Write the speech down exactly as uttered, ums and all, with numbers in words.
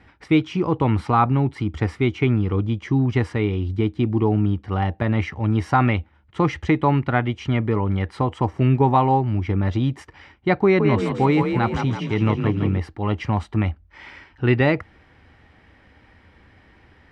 Svědčí o tom slábnoucí přesvědčení rodičů, že se jejich děti budou mít lépe než oni sami, což přitom tradičně bylo něco, co fungovalo, můžeme říct, jako jedno spojiv napříč jednotlivými společnostmi. Lidé,